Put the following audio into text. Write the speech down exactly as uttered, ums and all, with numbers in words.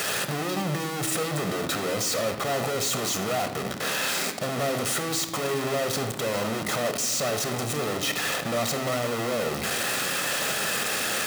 The wind being favorable to us, our progress was rapid, and by the first gray light of dawn we caught sight of the village not a mile away.